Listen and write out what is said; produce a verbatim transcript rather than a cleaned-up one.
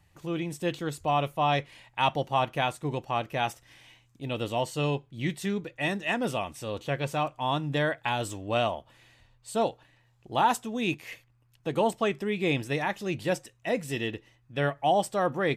including Stitcher, Spotify, Apple Podcasts, Google Podcasts. You know, there's also YouTube and Amazon, so check us out on there as well. So, last week, the Gulls played three games. They actually just exited their All-Star break